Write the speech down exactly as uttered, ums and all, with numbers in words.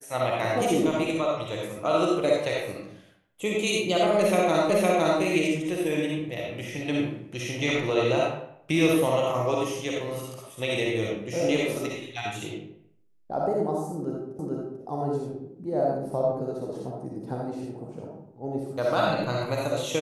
Ama kanka hiç kapıyı kapatmayacaksın. Aralık bırakacaksın. Çünkü ya ben mesela kanka mesela kanka geçmişte söylediğim yani düşündüm düşünce yapılarıyla bir yıl sonra kanka o düşünce yapınızın kutusuna gidebiliyorum. Düşünce Evet. yapısı değil yani bir şey. Ya benim aslında, aslında amacım bir yerde fabrikada çalışmak değil, kendi işimi kuracağım. Onu Ya istiyorum. ben de kanka mesela